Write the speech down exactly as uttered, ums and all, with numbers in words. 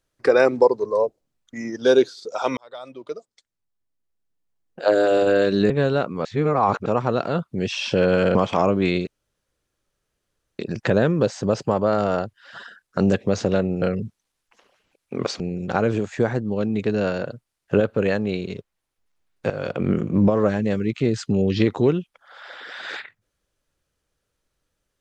كلام برضو اللي هو في ليركس اهم حاجه عنده كده. آه اللي لا ما في بصراحة، لا مش آه مش عربي الكلام، بس بسمع بقى. عندك مثلا، مثلا عارف في واحد مغني كده، رابر يعني، آه بره يعني امريكي، اسمه جي كول.